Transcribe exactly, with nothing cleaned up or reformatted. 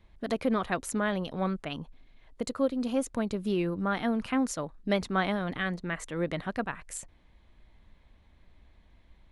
but I could not help smiling at one thing, that according to his point of view, my own counsel meant my own and Master Ribbon Huckaback's.